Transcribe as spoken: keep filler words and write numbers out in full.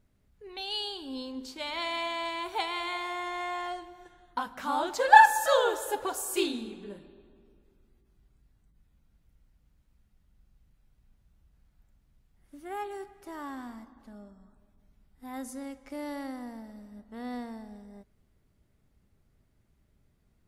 Accalte la source possible. Valutato as a good.